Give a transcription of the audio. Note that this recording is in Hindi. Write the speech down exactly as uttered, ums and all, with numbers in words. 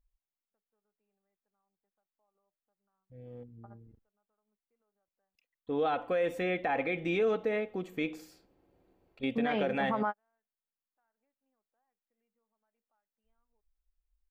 सबसे रूटीन में इतना उनके साथ फॉलो अप करना, हम्म, बातचीत करना थोड़ा मुश्किल हो जाता है। तो आपको ऐसे टारगेट दिए होते हैं कुछ फिक्स कि इतना नहीं, करना है? हमारा टारगेट नहीं होता एक्चुअली, जो हमारी पार्टियां होती